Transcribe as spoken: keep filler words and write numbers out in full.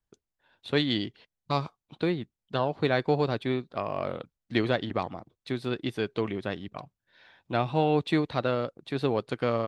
所以啊，对，然后回来过后他就呃留在医保嘛，就是一直都留在医保。然后就他的就是我这个